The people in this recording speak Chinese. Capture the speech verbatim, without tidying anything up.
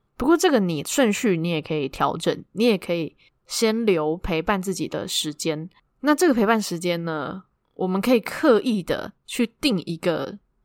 不过这个你顺序你也可以调整，你也可以先留陪伴自己的时间。那这个陪伴时间呢，我们可以刻意的去定一个